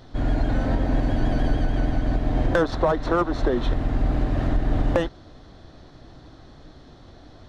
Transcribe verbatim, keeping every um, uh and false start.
There's Flight Service Station.